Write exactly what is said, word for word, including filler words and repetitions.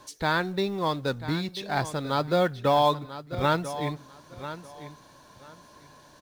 Standing on the beach as another dog runs in.